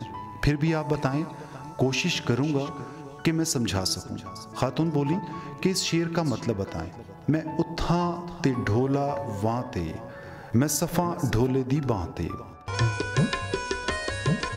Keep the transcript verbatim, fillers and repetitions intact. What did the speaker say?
फिर भी आप बताएं, कोशिश करूंगा कि मैं समझा सकूं। खातून बोली कि इस शेर का मतलब बताएं। मैं उठा ते ढोला वां ते, मैं सफ़ा ढोले दी बां ते।